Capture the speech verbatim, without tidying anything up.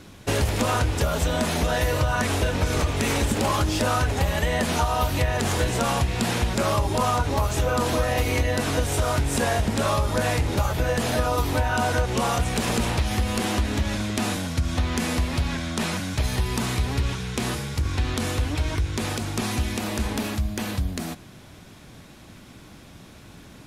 Doesn't play like the movies, one shot and it all gets resolved. No one walks away in the sunset, no red carpet, no crowd applause.